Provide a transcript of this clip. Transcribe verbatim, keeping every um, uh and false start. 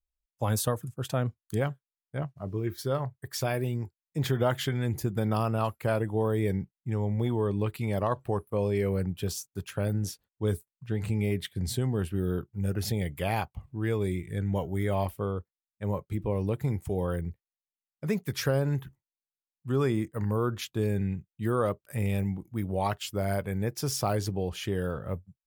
Flying Start for the first time. Yeah. Yeah, I believe so. Exciting introduction into the non-alc category. And, you know, when we were looking at our portfolio and just the trends with drinking age consumers, we were noticing a gap really in what we offer and what people are looking for. And I think the trend really emerged in Europe, and we watched that, and it's a sizable share of